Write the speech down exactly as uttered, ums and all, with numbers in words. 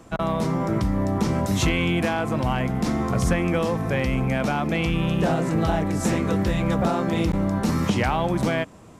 She doesn't like a single thing about me. Doesn't like a single thing about me. She always wears